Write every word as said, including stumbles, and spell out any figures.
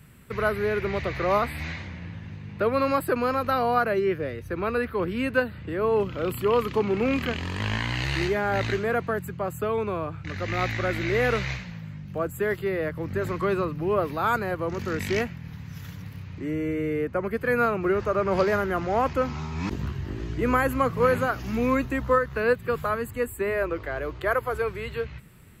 Brasileiro do motocross. Estamos numa semana da hora aí, velho. Semana de corrida, eu ansioso como nunca. Minha primeira participação no, no Campeonato Brasileiro. Pode ser que aconteçam coisas boas lá, né? Vamos torcer. E estamos aqui treinando. O Murilo tá dando rolê na minha moto. E mais uma coisa muito importante que eu tava esquecendo, cara. Eu quero fazer um vídeo